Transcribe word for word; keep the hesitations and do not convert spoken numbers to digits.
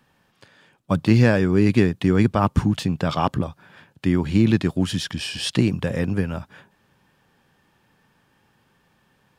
Og det her er jo ikke, det er jo ikke bare Putin, der rabler. Det er jo hele det russiske system, der anvender